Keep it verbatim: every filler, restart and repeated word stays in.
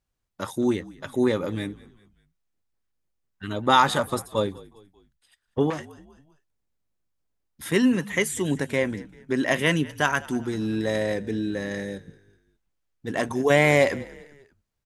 اخويا اخويا بامان. انا بعشق فاست فايف. هو فيلم تحسه متكامل بالاغاني بتاعته بال بال بالاجواء.